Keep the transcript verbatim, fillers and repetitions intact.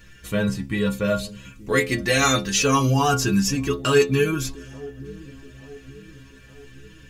Fantasy P F Fs, breaking down Deshaun Watson, Ezekiel Elliott news.